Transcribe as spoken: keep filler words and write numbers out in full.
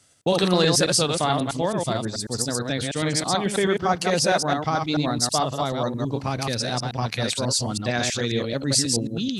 Welcome to the latest episode of Five on the Floor on the Five Reasons Sports Network. Thanks for joining us on your favorite podcast app. We're on Podbean, we're on Spotify, we're on Google Podcasts, Apple Podcasts, we're also on Dash Radio every single week.